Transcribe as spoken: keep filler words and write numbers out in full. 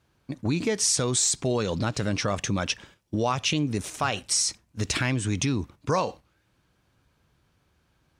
We get so spoiled, not to venture off too much, watching the fights the times we do. Bro,